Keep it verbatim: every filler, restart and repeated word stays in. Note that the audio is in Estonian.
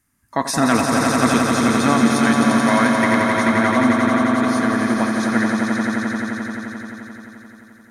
Kaks nädalat kasutusele saamist said aga ettekirjutuse maja lammutada, sest see oli lubatud kõrgem.